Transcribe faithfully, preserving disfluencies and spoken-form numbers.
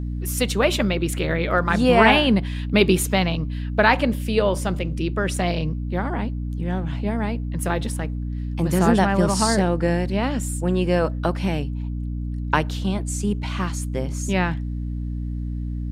situation may be scary or my yeah. brain may be spinning, but I can feel something deeper saying, you're all right. You're all right. You're all right. And so I just like and massage doesn't that my feel little heart. So good? Yes. When you go, okay, I can't see past this. Yeah.